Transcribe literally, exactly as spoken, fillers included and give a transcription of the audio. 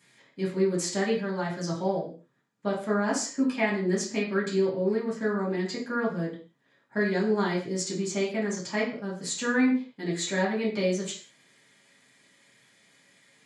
if we would study her life as a whole. But for us, who can in this paper deal only with her romantic girlhood, her young life is to be taken as a type of the stirring and extravagant days of